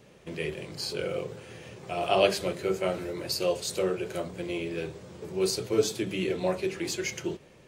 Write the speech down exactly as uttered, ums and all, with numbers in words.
dating. So uh, Alex, my co-founder, and myself started a company that was supposed to be a market research tool.